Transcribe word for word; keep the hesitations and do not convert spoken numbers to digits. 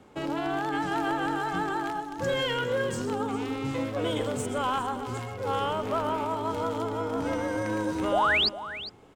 Me the stars above.